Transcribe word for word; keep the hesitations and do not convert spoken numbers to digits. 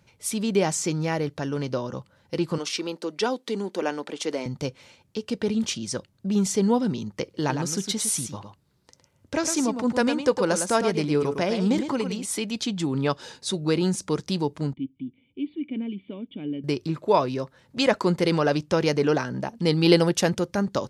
Si vide assegnare il pallone d'oro, riconoscimento già ottenuto l'anno precedente e che per inciso vinse nuovamente l'anno, l'anno successivo. successivo. Prossimo appuntamento con la storia degli europei mercoledì sedici giugno su guerinsportivo punto it e sui canali social de Il Cuoio. Vi racconteremo la vittoria dell'Olanda nel millenovecentottantotto.